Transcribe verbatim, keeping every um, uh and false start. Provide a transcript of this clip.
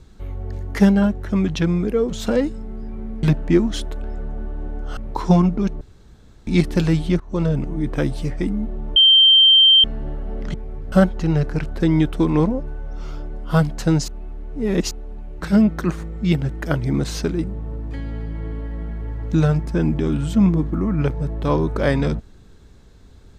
ገና ከመጀመሪያው ሳይ ልቤ ውስጥ ከወንዶች የተለየ ሆነ ነው የታየኸኝ። አንድ ነገር ተኝቶ ኖሮ አንተን ከእንቅልፉ የነቃን የመሰለኝ። ላንተ እንደው ዝም ብሎ ለመታወቅ አይነት